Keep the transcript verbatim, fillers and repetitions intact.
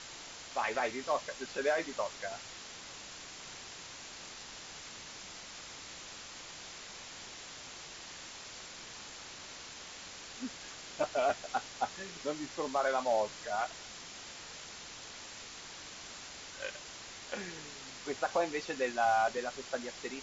Vai, vai, ti tocca, se ce le hai ti tocca. Non disturbare la mosca. Questa qua invece della, della festa di Asterix